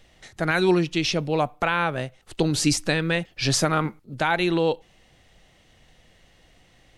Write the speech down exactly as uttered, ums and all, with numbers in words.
Tá najdôležitejšia bola práve v tom systéme, že sa nám darilo